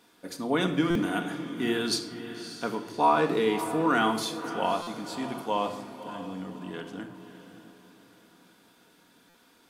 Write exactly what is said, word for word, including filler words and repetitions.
Now, the way I'm doing that is I've applied a four ounce cloth. You can see the cloth dangling over the edge there.